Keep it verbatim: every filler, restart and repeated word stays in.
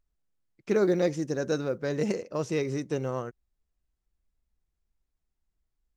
Creo que no existe la estatua de Pelé, o si existe, no.